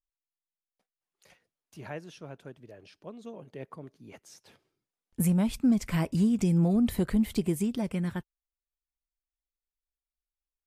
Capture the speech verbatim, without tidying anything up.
Die Heise Show hat heute wieder einen Sponsor und der kommt jetzt. Sie möchten mit K I den Mond für künftige Siedlergenerationen